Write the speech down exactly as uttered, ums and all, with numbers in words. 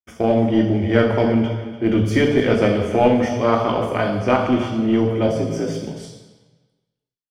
Formgebung herkommend, reduzierte er seine Formensprache auf einen sachlichen Neoklassizismus.